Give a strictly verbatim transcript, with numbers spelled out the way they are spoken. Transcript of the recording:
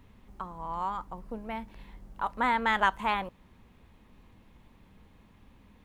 อ๋ออ๋อคุณแม่เอามามารับแทน